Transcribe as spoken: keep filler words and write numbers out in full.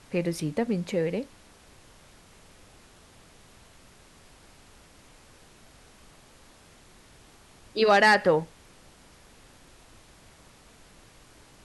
Pero sí, también chévere. Y barato.